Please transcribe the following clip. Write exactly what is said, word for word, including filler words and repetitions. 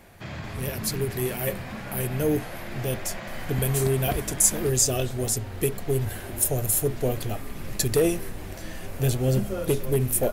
Yeah, absolutely. I, I know that the Man United result was a big win for the football club. Today, this was a big win for